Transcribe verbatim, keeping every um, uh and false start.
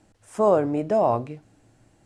förmiddag